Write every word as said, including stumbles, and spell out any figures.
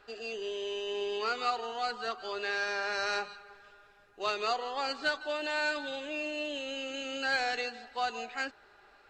ومن رزقناه ومن رزقناه منا رزقا حسنا